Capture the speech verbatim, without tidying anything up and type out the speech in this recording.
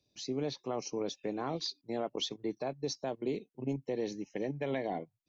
Possibles clàusules penals ni a la possibilitat d'establir un interès diferent del legal.